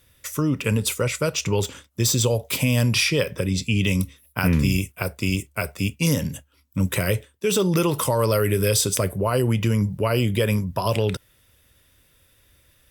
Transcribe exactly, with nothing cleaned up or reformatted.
fruit and its fresh vegetables. This is all canned shit that he's eating at mm. the at the at the inn. OK, there's a little corollary to this. It's like, why are we doing why are you getting bottled